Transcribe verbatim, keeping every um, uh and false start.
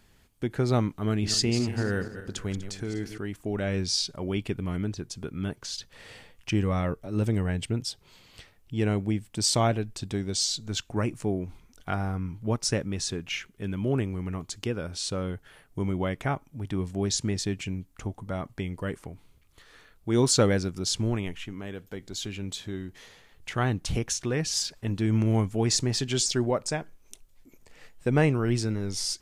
because I'm I'm only seeing her between two, three, four days a week at the moment. It's a bit mixed due to our living arrangements. You know, we've decided to do this this grateful um, WhatsApp message in the morning when we're not together. So when we wake up, we do a voice message and talk about being grateful. We also, as of this morning, actually made a big decision to try and text less and do more voice messages through WhatsApp. The main reason is